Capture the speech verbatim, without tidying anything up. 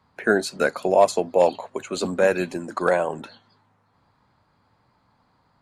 appearance of that colossal bulk which was embedded in the ground.